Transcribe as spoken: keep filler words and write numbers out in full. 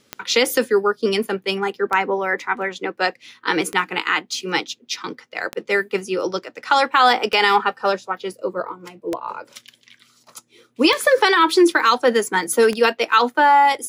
So if you're working in something like your Bible or a traveler's notebook, um, it's not going to add too much chunk there. But there gives you a look at the color palette. Again, I will have color swatches over on my blog. We have some fun options for Alpha this month. So you got the Alpha